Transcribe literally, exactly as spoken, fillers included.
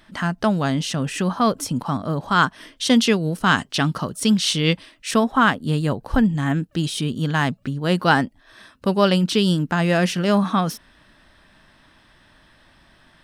他动完手术后情况恶化，甚至无法张口进食，说话也有困难，必须依赖鼻胃管。不过林志颖八月二十六号